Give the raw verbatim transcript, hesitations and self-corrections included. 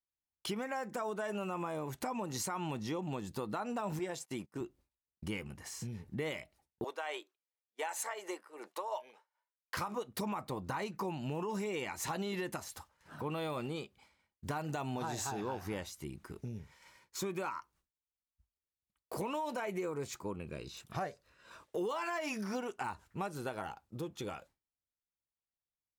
決められたお題の名前をに文字、さん文字、よん文字とだんだん増やしていくゲームです。うん、例、お題、野菜で来ると、うん、カブ、トマト、大根、モロヘイヤ、サニーレタスと、このようにだんだん文字数を増やしていく。それでは、このお題でよろしくお願いします。はい。お笑いグル、あ、まずだから、どっちが、